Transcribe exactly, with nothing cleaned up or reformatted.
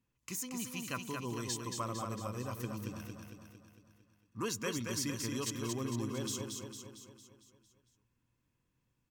¿Qué significa todo esto para la verdadera feminidad? No es débil decir que Dios creó el universo.